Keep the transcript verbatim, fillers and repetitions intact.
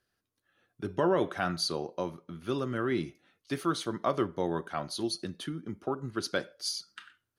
The Borough Council of Ville-Marie differs from other borough councils in two important respects.